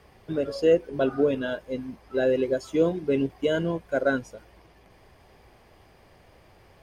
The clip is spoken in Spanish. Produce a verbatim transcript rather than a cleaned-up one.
Merced Balbuena en la Delegación Venustiano Carranza.